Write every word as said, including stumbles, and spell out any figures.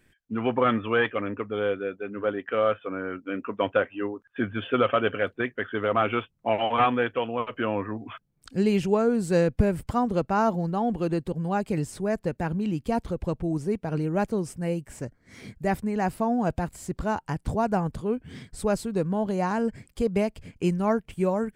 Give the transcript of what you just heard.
Nouveau-Brunswick, on a une coupe de, de, de Nouvelle-Écosse, on a une coupe d'Ontario. C'est difficile de faire des pratiques, fait que c'est vraiment juste, on rentre dans les tournois puis on joue. Les joueuses peuvent prendre part au nombre de tournois qu'elles souhaitent parmi les quatre proposés par les Rattlesnakes. Daphné Lafont participera à trois d'entre eux, soit ceux de Montréal, Québec et North York,